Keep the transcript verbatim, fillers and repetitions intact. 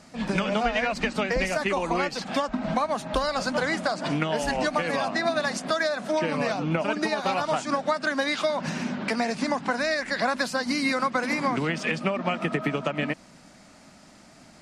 No, no me digas que esto es, es negativo, Luis. Tú, vamos, todas las entrevistas. No, es el tío más negativo va. de la historia del fútbol mundial. No. Un día ganamos uno cuatro y me dijo que merecimos perder, que gracias a Gigi o no perdimos. Luis, es normal que te pido también...